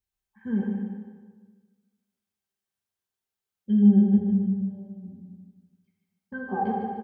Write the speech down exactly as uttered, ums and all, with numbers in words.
はい。うんうんうん。なんかやっ